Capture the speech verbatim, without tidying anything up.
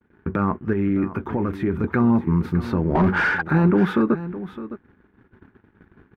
about the, the quality of the gardens and so on, and also the, and also the